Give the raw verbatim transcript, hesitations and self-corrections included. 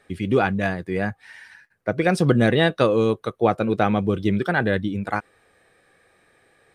individu ada itu ya. Tapi kan sebenarnya ke, kekuatan utama board game itu kan ada di interaksi.